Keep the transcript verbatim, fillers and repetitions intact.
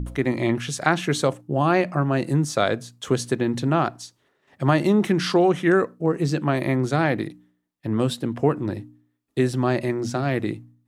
getting anxious, ask yourself, why are my insides twisted into knots? Am I in control here, or is it my anxiety? And most importantly, is my anxiety